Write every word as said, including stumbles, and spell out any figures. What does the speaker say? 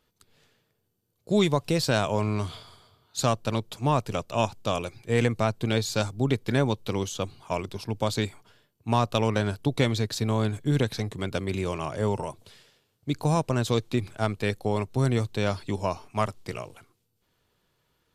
Kuiva kesä on saattanut maatilat ahtaalle. Eilen päättyneissä budjettineuvotteluissa hallitus lupasi maatalouden tukemiseksi noin yhdeksänkymmentä miljoonaa euroa. Mikko Haapanen soitti M T K:n puheenjohtaja Juha Marttilalle.